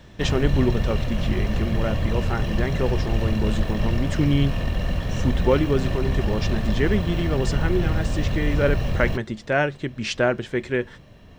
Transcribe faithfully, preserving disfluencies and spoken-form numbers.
نشانه بلوغ تاکتیکیه، اینکه مربی‌ها فهمیدن که آقا شما با این بازیکن‌ها میتونین فوتبالی بازی کنین که باهاش نتیجه بگیری و واسه همین هم هستش که یه ذره پرگماتیک‌تر که بیشتر به فکر